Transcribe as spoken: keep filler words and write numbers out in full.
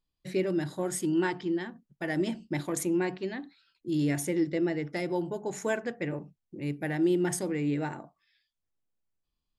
prefiero mejor sin máquina, para mí es mejor sin máquina y hacer el tema del Taibo un poco fuerte, pero eh, para mí más sobrellevado.